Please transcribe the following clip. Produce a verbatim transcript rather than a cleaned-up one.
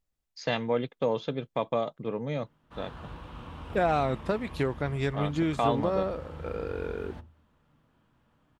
Sembolik de olsa bir papa durumu yok zaten. Ya tabii ki yok. Hani yirminci Artık yüzyılda kalmadı.